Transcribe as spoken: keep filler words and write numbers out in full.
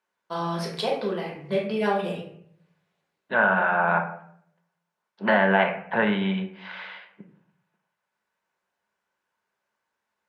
Ờ, suggest tôi là nên đi đâu vậy? À, Đà Lạt thì